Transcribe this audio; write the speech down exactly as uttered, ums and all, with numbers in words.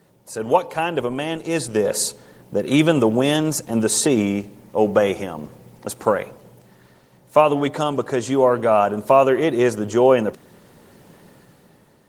said, "What kind of a man is this, that even the winds and the sea obey him?" Let's pray. Father, we come because you are God. And Father, it is the joy and the